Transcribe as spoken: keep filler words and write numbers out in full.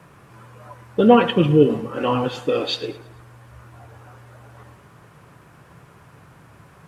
The night was warm and I was thirsty.